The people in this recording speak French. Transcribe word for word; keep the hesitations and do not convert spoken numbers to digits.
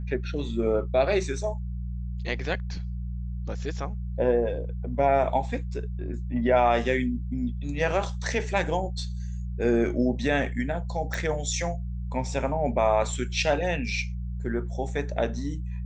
quelque chose de pareil, c'est ça? Exact. Bah, c'est ça. Euh, bah, en fait, euh, il y a, il y a une, une- une erreur très flagrante euh, ou bien une incompréhension concernant bah, ce challenge que le prophète a dit.